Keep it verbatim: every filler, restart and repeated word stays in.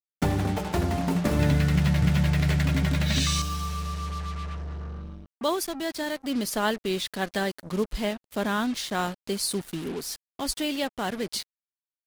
ਬਹੁਤ ਸੱਭਿਆਚਾਰਕ ਦੀ ਮਿਸਾਲ ਪੇਸ਼ ਕਰਦਾ ਇੱਕ ਗਰੁੱਪ ਹੈ ਫਰਾਂਗ ਸ਼ਾਹ ਤੇ ਸੂਫੀਓਜ਼। ਆਸਟ੍ਰੇਲੀਆ ਭਰ ਵਿੱਚ